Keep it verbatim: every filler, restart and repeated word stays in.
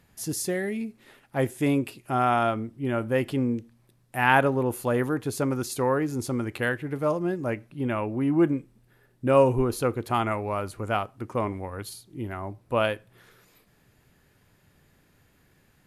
necessary. I think, um, you know, they can add a little flavor to some of the stories and some of the character development. Like, you know, we wouldn't know who Ahsoka Tano was without the Clone Wars, you know, but